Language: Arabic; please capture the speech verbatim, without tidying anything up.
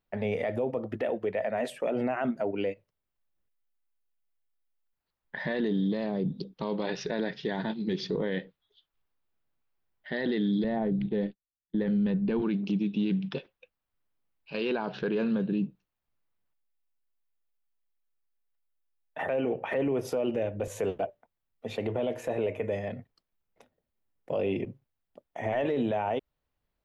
يعني اجاوبك بده او بده، انا عايز سؤال نعم او لا. هل اللاعب طب هسألك يا عم سؤال. هل اللاعب ده لما الدوري الجديد يبدأ هيلعب في ريال مدريد؟ حلو حلو السؤال ده، بس لا، مش هجيبها لك سهلة كده يعني. طيب، هل اللاعب